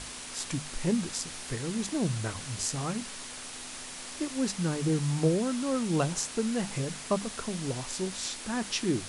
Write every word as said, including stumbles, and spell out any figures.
Stupendous affair was no mountainside. It was neither more nor less than the head of a colossal statue.